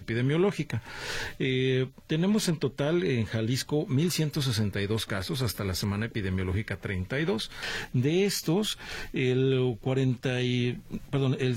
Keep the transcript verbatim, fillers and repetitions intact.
epidemiológica. Eh, tenemos en total en Jalisco mil ciento sesenta y dos casos hasta la semana epidemiológica treinta y dos. De estos, el cuarenta y, perdón, el